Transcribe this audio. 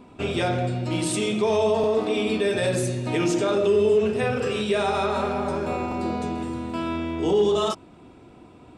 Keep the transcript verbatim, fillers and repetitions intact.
Biziko direnez Euskaldun herria.